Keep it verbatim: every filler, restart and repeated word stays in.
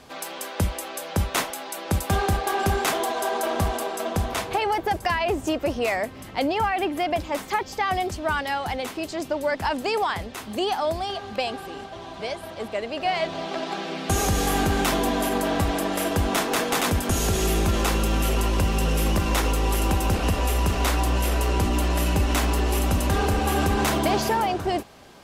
Hey, what's up guys, Deepa here. A new art exhibit has touched down in Toronto and it features the work of the one, the only Banksy. This is gonna be good. This show includes